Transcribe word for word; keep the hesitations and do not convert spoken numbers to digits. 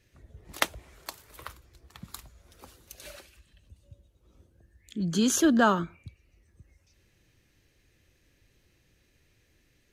Иди сюда.